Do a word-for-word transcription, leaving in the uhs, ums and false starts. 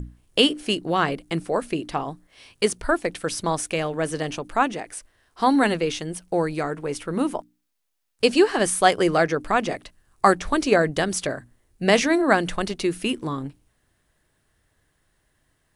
eight feet wide and four feet tall, is perfect for small-scale residential projects, home renovations, or yard waste removal. If you have a slightly larger project, our twenty-yard dumpster, measuring around twenty-two feet long,